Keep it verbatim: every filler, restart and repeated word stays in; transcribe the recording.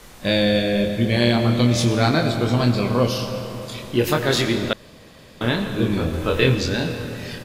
Eh, primer amb Antoni Siurana, després amb Àngel Ros. Ja fa quasi vint anys, eh? De temps, eh?